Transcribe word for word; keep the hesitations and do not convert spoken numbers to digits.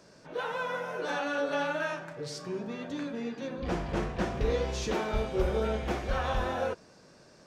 La la la la, Scooby-Dooby-Doo, it's your birthday.